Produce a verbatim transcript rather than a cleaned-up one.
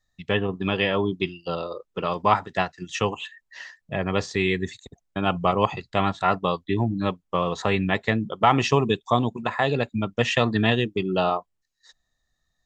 مش بشغل دماغي قوي بال... بالارباح بتاعه الشغل. انا بس هي دي فكره ان انا بروح الثمان ساعات بقضيهم ان انا بصين مكن، بعمل شغل باتقان وكل حاجه، لكن ما بشغل دماغي بال...